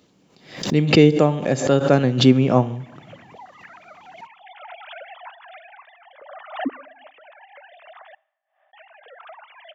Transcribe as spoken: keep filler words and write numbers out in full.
Lim Kay Tong, Esther Tan and Jimmy Ong.